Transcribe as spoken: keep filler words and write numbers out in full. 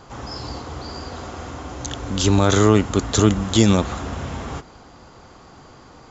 геморрой батрутдинов